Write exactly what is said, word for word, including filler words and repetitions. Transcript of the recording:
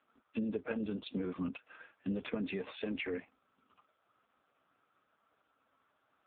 independence movement in the twentieth century.